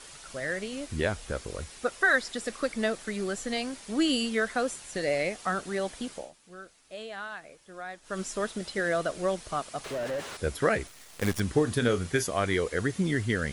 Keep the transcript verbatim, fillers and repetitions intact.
clarity. Yeah, definitely. But first, just a quick note for you listening. We, your hosts today, aren't real people. We're A I derived from source material that World Pop uploaded. That's right. And it's important to know that this audio, everything you're hearing,